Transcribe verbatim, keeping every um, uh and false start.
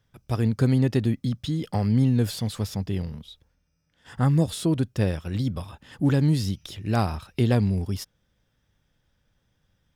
par une communauté de hippies en mille neuf cent soixante et onze. Un morceau de terre libre où la musique, l'art et l'amour y